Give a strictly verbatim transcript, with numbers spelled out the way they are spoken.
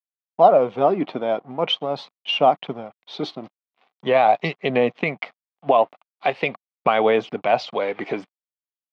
a lot of value to that, much less shock to the system. Yeah, and I think, well, I think my way is the best way because